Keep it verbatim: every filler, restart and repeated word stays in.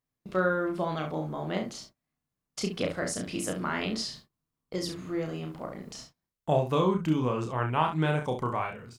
super vulnerable moment to give her some peace of mind is really important. Although doulas are not medical providers,